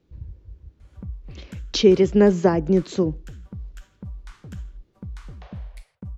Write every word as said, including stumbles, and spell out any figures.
через на задницу